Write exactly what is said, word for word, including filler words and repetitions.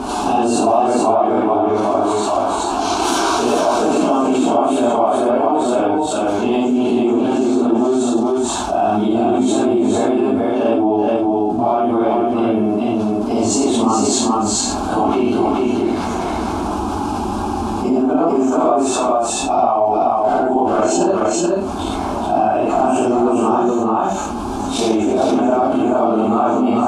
President, uh, it comes with a knife, so you have a knife, you have a knife,